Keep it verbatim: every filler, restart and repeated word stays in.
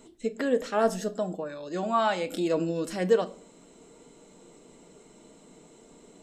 댓글을 달아주셨던 거예요. 영화 얘기 너무 잘 들었